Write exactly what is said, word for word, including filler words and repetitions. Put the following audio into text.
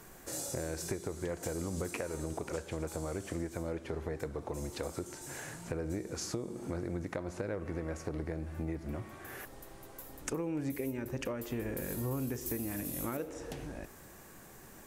ስቴት ኦፍ ዘ አርት አይደሉም በቂ አይደሉም ቁጥራቸው ለተማሪዎች ሁሉ የተማሪዎች ወርፋ የጠበቁ ነው የሚጫወቱት ስለዚህ እሱ ሙዚቃ መሳሪያ ሁሉ ጊዜ የሚያስፈልገን ኒድ ነው ጥሩ ሙዚቀኛ ተጫዋች በሆን ደስተኛ ነኝ ማለት